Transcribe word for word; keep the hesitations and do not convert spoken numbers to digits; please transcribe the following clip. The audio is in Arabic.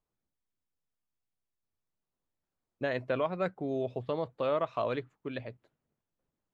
لا، انت لوحدك وحطام الطيارة حواليك في كل حتة.